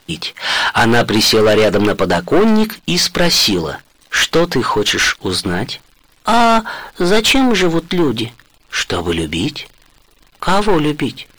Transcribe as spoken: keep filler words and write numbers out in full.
Она присела рядом на подоконник и спросила: «Что ты хочешь узнать?» «А зачем живут люди?» «Чтобы любить». «Кого любить?»